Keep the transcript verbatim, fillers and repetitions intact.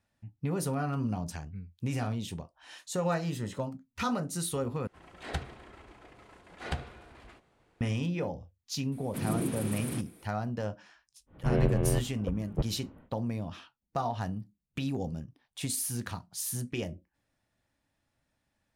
你为什么要那么脑残？嗯、你想要艺术吧？所以后来艺术工他们之所以会有没有经过台湾的媒体、台湾的呃那个资讯里面，其实都没有包含逼我们去思考思辨。